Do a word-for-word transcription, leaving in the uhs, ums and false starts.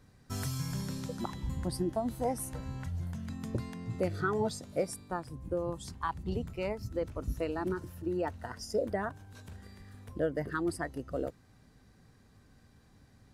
Vale, pues entonces dejamos estas dos apliques de porcelana fría casera, los dejamos aquí colocados.